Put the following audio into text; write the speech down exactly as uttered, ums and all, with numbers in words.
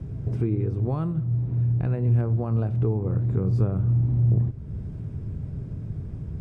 three is one, and then you have one left over because uh,